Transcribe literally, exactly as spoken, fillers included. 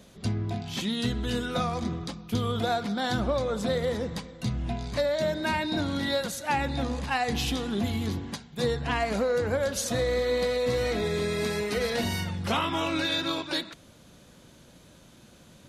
She belonged to that man Jose, and I knew, yes, I knew I should leave. Then I heard her say, come a little bit.